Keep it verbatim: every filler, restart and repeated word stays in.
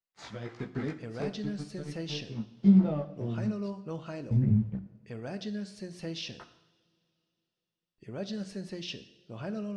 Erogenous sensation. No high, no low, no high, low. Erogenous sensation. Erogenous sensation. No high, no low.